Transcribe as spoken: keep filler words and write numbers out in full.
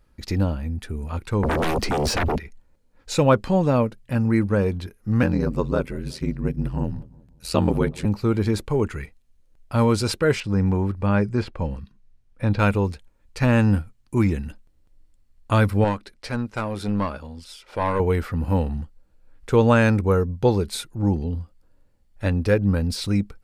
sixty-nine to October nineteen seventy. So I pulled out and reread many of the letters he'd written home, some of which included his poetry. I was especially moved by this poem, entitled Tan Uyen. I've walked ten thousand miles far away from home, to a land where bullets rule, and dead men sleep